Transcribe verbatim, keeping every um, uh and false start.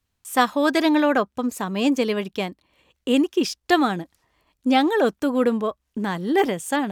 സഹോദരങ്ങളോടൊപ്പം സമയം ചെലവഴിക്കാൻ എനിക്ക് ഇഷ്ടമാണ്. ഞങ്ങൾ ഒത്തുകൂടുമ്പോ നല്ല രസാണ്.